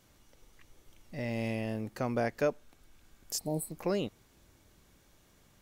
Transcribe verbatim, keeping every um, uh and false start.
and come back up. It's nice and clean.